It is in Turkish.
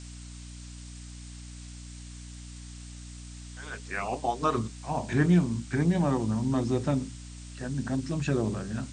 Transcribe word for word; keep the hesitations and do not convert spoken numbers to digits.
Evet ya, onlar ama premium premium arabalar. Onlar zaten kendini kanıtlamış arabalar ya.